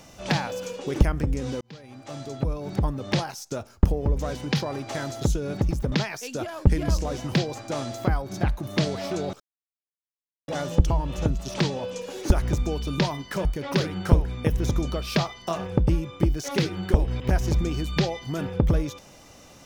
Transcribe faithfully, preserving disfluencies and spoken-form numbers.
As we're camping in the rain, underworld on the blaster, polarized with trolley cans for serve, he's the master. Hidden slice and horse done, foul tackle for sure. As Tom turns to straw, Zach has bought a long coat, a great coat. If the school got shot up, he'd be the scapegoat. Passes me his Walkman, plays